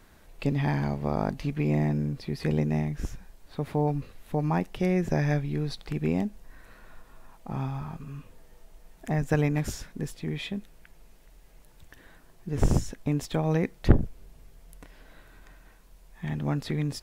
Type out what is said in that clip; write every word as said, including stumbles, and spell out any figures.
can have uh, Debian, U C Linux. So for for my case, I have used Debian um, as the Linux distribution. Just install it, and once you install